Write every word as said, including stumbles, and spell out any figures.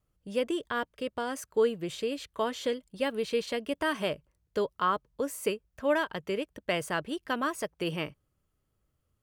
यदि आपके पास कोई विशेष कौशल या विशेषज्ञता है, तो आप उससे थोड़ा अतिरिक्त पैसा भी कमा सकते हैं।